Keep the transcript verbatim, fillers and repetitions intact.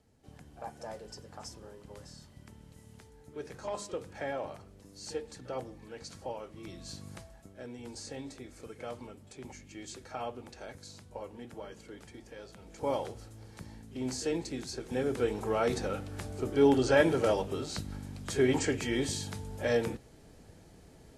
backdated to the customer invoice. With the cost of power set to double the next five years and the incentive for the government to introduce a carbon tax by midway through two thousand twelve, the incentives have never been greater for builders and developers to introduce and